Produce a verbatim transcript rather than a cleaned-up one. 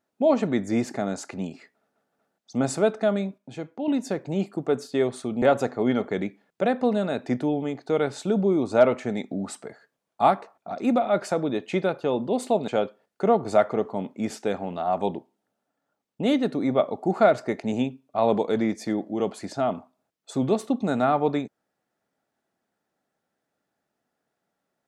môže byť získané z kníh. Sme svedkami, že police kníhkupectiev sú viac ako inokedy preplnené titulmi, ktoré sľubujú zaručený úspech. Ak a iba ak sa bude čitateľ doslovne čať krok za krokom istého návodu. Nejde tu iba o kuchárske knihy alebo edíciu Urob si sám. Sú dostupné návody